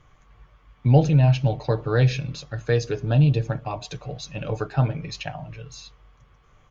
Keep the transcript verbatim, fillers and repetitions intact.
Multinational corporations are faced with many different obstacles in overcoming these challenges.